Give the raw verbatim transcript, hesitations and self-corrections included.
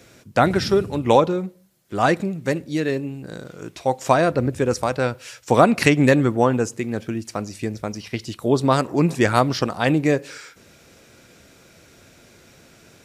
Dankeschön und Leute, liken, wenn ihr den äh, Talk feiert, damit wir das weiter vorankriegen, denn wir wollen das Ding natürlich zwanzig vierundzwanzig richtig groß machen und wir haben schon einige